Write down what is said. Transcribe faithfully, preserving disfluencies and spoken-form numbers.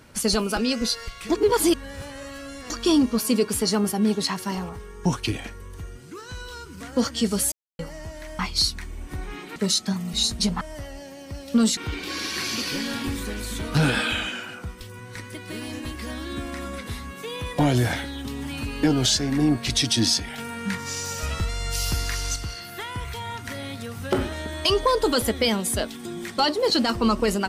Sejamos amigos? Mas e... Por que é impossível que sejamos amigos, Rafael? Por quê? Porque você e eu, nós gostamos demais. Nos... Olha, eu não sei nem o que te dizer. Enquanto você pensa, pode me ajudar com uma coisa na